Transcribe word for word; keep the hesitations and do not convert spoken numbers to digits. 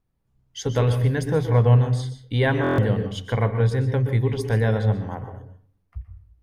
Sota les finestres rodones hi ha medallons que representen figures tallades en marbre.